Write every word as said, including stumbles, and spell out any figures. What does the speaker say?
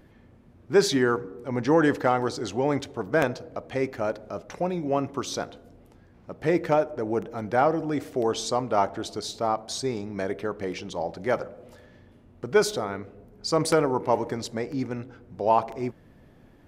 This year, a majority of Congress is willing to prevent a pay cut of twenty-one percent, a pay cut that would undoubtedly force some doctors to stop seeing Medicare patients altogether. But this time, some Senate Republicans may even block a